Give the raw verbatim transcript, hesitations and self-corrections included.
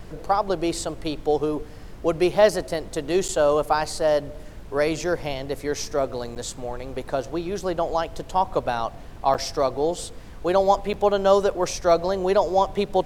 There'd probably be some people who would be hesitant to do so if I said, raise your hand if you're struggling this morning, because we usually don't like to talk about our struggles. We don't want people to know that we're struggling. We don't want people